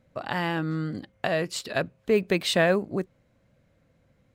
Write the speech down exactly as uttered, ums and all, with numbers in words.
um, a, a big, big show with